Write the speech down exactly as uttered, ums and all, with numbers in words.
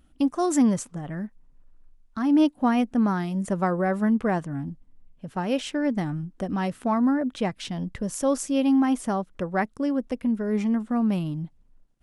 In closing this letter, I may quiet the minds of our reverend brethren if I assure them that my former objection to associating myself directly with the conversion of Romain